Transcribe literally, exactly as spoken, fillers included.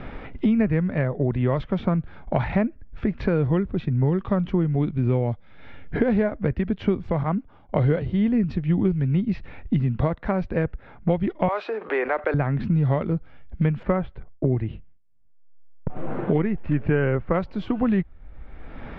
En af dem er Odi Oskarsson, og han fik taget hul på sin målkonto imod Hvidovre. Hør her, hvad det betød for ham, og hør hele interviewet med Nies i din podcast-app, hvor vi også vender balancen i holdet. Men først Odi. Odi, dit øh, første Superliga.